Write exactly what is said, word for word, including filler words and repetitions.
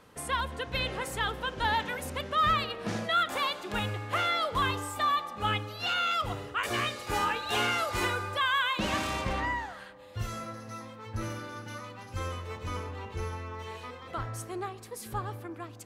Self to bid herself a murderous goodbye. Not Edwin, who I sought, but you! I meant for you to die! But the night was far from bright.